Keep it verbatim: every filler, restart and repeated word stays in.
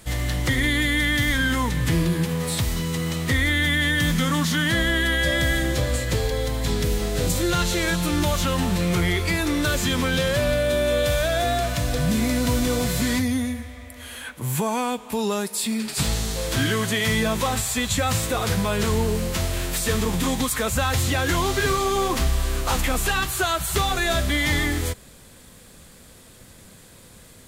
И любить, и дружить, значит, можем мы и на земле миру любви воплотить. Люди, я вас сейчас так молю, всем друг другу сказать «я люблю», отказаться от ссор и обид.